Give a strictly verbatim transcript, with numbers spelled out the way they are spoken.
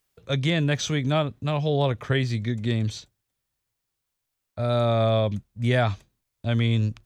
again, next week, not not a whole lot of crazy good games. Um, uh, yeah, I mean,